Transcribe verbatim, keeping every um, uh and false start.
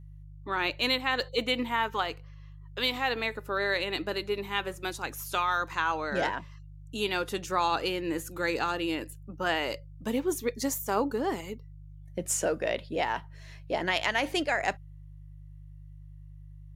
Right. And it had, it didn't have like, I mean, it had America Ferrera in it, but it didn't have as much like star power, yeah. you know, to draw in this great audience. But, but it was re- just so good. It's so good. Yeah. Yeah. And I, and I think our episode